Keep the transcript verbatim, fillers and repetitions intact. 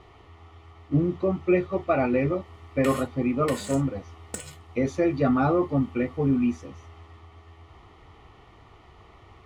Un complejo paralelo, pero referido a los hombres, es el llamado complejo de Ulises.